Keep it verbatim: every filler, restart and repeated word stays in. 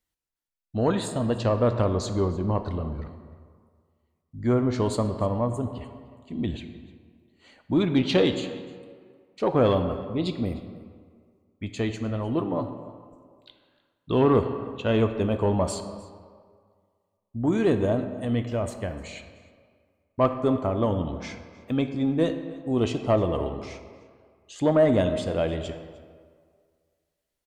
Moğolistan'da çavdar tarlası gördüğümü hatırlamıyorum. Görmüş olsam da tanımazdım ki. Kim bilir? Buyur bir çay iç. Çok oyalandım. Gecikmeyin. Bir çay içmeden olur mu? Doğru. Çay yok demek olmaz. Buyur eden emekli askermiş. Baktığım tarla onunmuş. Emekliliğinde uğraşı tarlalar olmuş. Sulamaya gelmişler ailece.